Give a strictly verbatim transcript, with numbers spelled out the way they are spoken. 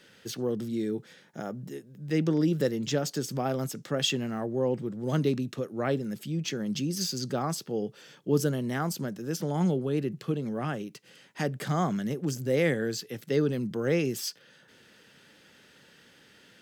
this worldview. Uh, they believe that injustice, violence, oppression in our world would one day be put right in the future. And Jesus' gospel was an announcement that this long-awaited putting right had come, and it was theirs if they would embrace